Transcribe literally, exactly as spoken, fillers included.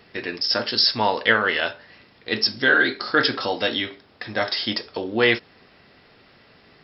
it in such a small area, it's very critical that you conduct heat away